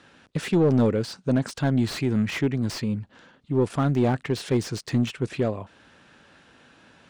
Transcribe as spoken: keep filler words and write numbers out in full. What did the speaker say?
If you will notice, the next time you see them shooting a scene, you will find the actors' faces tinged with yellow.